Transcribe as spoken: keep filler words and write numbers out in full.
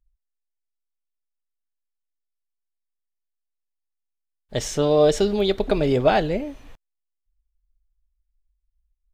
Eso, eso es muy época medieval, ¿eh?